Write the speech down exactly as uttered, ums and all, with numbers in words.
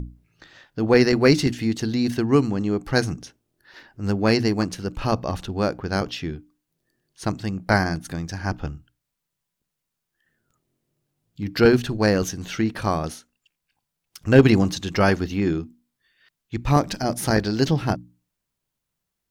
the way they waited for you to leave the room when you were present, and the way they went to the pub after work without you. Something bad's going to happen. You drove to Wales in three cars. Nobody wanted to drive with you. You parked outside a little hut